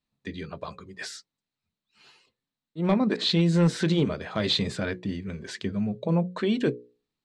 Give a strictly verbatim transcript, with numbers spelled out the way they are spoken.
てるような番組です。今までシーズンスリーまで配信されているんですけども、このクイル